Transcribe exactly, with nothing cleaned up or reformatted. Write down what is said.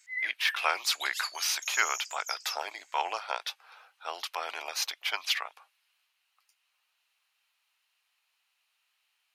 Each clown's wig was secured by a tiny bowler hat held by an elastic chin strap.